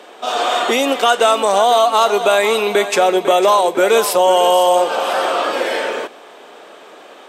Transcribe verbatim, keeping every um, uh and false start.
این قدم ها اربعین به کربلا برسان.